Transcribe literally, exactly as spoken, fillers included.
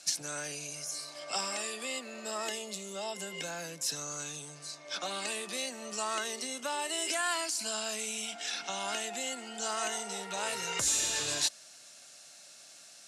nights, I remind you of the bad times. I've been blinded by the gaslight. I've been blinded by the